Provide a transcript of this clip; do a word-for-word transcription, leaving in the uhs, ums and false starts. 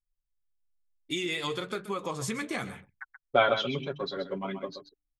y de otro tipo de cosas, ¿sí me entiendes? Claro, son muchas cosas que tomar en consideración.